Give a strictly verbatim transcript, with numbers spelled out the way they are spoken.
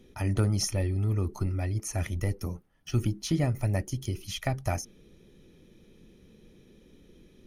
aldonis la junulo kun malica rideto, ĉu vi ĉiam fanatike fiŝkaptas?